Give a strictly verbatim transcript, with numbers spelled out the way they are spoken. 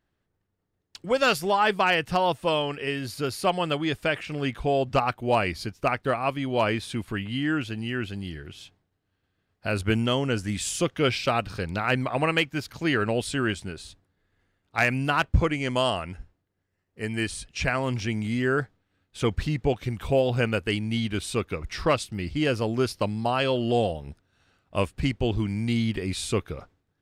With us live via telephone is uh, someone that we affectionately call Doc Weiss. It's Doctor Avi Weiss, who for years and years and years has been known as the Sukkah Shadchan. Now, I'm, I want to make this clear in all seriousness. I am not putting him on in this challenging year so people can call him that they need a sukkah. Trust me, he has a list a mile long of people who need a sukkah.